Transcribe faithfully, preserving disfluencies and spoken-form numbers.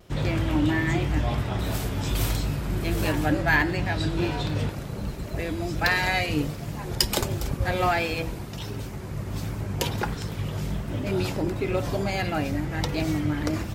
แกงหน่อไม้ค่ะแกงแบบหวานๆเลยค่ะวันนี้เติมลงไปอร่อยไม่มีผงชูรสก็ไม่อร่อยนะคะแกงหน่อไม้